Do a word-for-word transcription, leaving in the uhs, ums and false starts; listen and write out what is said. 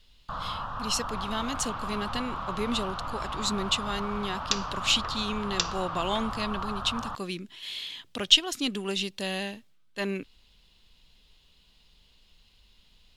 Když se podíváme celkově na ten objem žaludku, ať už zmenšování nějakým prošitím nebo balónkem nebo něčím takovým, proč je vlastně důležité ten